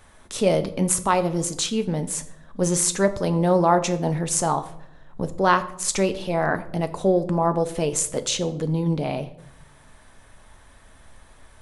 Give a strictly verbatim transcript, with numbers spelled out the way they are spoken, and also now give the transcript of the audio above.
Kid, in spite of his achievements, was a stripling no larger than herself, with black, straight hair and a cold marble face that chilled the noonday.